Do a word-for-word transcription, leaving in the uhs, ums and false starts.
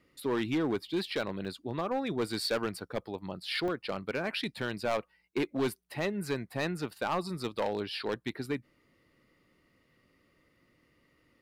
story here with this gentleman is, well, not only was his severance a couple of months short, John, but it actually turns out it was tens and tens of thousands of dollars short because they